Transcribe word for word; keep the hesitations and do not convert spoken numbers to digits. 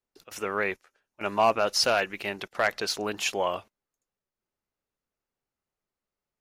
of the rape when a mob outside began to practice lynch law.